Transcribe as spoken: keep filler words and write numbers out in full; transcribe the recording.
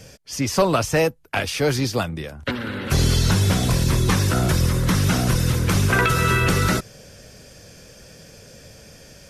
Si són les set, això és Islàndia.